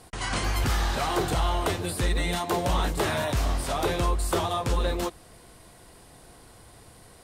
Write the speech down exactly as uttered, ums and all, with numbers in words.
Downtown in the city, I'm a wanted. Sale looks all I